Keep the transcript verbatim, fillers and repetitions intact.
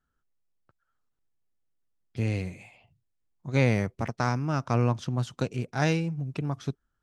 Oke. Oke, pertama kalau langsung masuk ke A I mungkin maksud